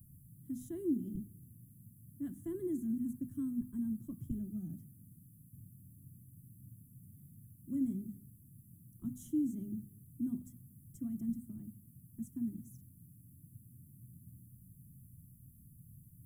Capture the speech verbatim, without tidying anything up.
has shown me that feminism has become an unpopular word. Women are choosing not to identify as feminist.